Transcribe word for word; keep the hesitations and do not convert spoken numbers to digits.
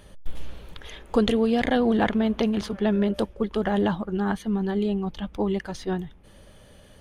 Contribuye regularmente en el suplemento cultural La Jornada Semanal y en otras publicaciones.